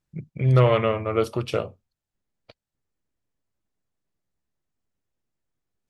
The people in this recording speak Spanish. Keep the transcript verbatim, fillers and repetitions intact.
No, no, no lo he escuchado.